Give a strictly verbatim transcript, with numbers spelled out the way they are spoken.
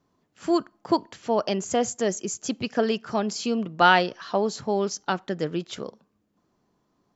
Food cooked for ancestors is typically consumed by households after the ritual.